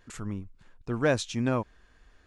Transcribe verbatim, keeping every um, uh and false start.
For me. The rest you know.